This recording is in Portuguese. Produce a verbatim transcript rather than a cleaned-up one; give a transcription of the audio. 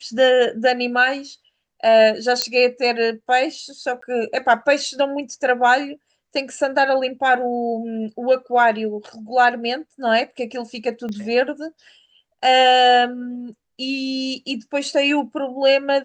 de, de animais, uh, já cheguei a ter peixes, só que, epá, peixes dão muito trabalho, tem que se andar a limpar o, o aquário regularmente, não é? Porque aquilo fica tudo verde. Um, e, e depois tem o problema